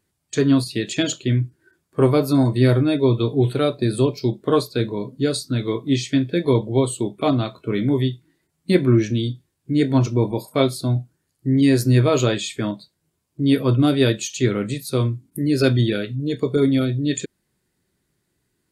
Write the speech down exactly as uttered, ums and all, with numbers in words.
czyniąc je ciężkim, prowadzą wiernego do utraty z oczu prostego, jasnego i świętego głosu Pana, który mówi: nie bluźnij, nie bądź bałwochwalcą, nie znieważaj świąt, nie odmawiaj czci rodzicom, nie zabijaj, nie popełniaj nieczystności.